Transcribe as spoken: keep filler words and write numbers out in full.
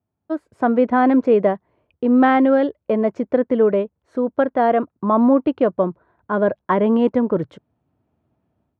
സംവിധാനം ചെയ്ത ഇമ്മാനുവൽ എന്ന ചിത്രത്തിലൂടെ സൂപ്പർ താരം മമ്മൂട്ടിക്കൊപ്പം അവർ അരങ്ങേറ്റം കുറിച്ചു.